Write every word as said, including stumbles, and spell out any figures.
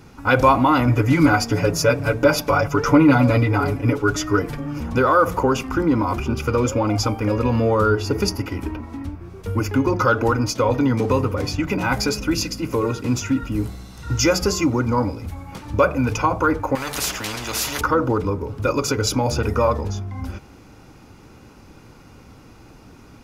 I bought mine, the Viewmaster headset, at Best Buy for twenty-nine ninety-nine, and it works great. There are, of course, premium options for those wanting something a little more sophisticated. With Google Cardboard installed in your mobile device, you can access three sixty photos in Street View just as you would normally. But in the top right corner of the screen, you'll see a Cardboard logo that looks like a small set of goggles.